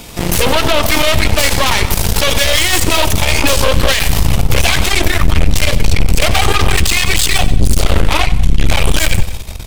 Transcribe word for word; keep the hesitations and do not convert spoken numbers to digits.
So we're going to do everything right. So there is no pain or regret. Because I came here to win a championship. Everybody want to win a championship? All right? You got to live it.